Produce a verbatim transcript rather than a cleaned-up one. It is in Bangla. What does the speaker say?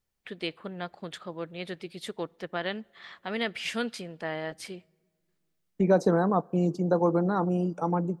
একটু দেখুন না, খোঁজ খবর নিয়ে যদি কিছু করতে পারেন। আমি না ভীষণ চিন্তায় আছি। ঠিক আছে ম্যাম, আপনি চিন্তা করবেন না, আমি আমার দিক